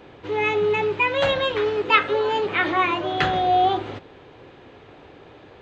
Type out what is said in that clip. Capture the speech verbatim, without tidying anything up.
لن ننتمي من تحت الأهالي